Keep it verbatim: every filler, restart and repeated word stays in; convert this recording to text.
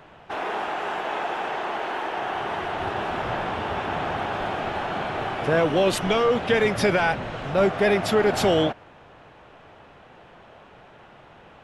There was no getting to that, no getting to it at all.